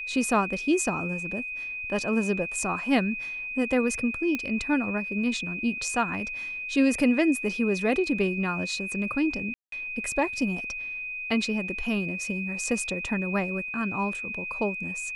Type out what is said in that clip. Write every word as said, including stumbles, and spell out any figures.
She saw that he saw Elizabeth, that Elizabeth saw him, that there was complete internal recognition on each side. She was convinced that he was ready to be acknowledged as an acquaintance, expecting it, and she had the pain of seeing her sister turn away with unalterable coldness.